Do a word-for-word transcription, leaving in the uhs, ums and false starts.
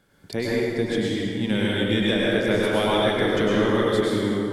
take that you, you know, you did that because that's why the echo Joe Rogan to